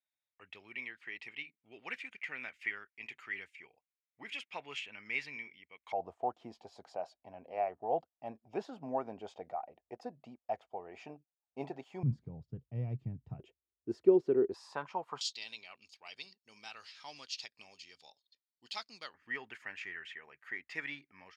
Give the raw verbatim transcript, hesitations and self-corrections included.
or diluting your creativity? Well, what if you could turn that fear into creative fuel? We've just published an amazing new ebook called The Four Keys to Success in an A I World, and this is more than just a guide. It's a deep exploration into the human skills that A I can't touch, the skills that are essential for standing out and thriving, no matter how much technology evolved. We're talking about real differentiators here, like creativity, emotional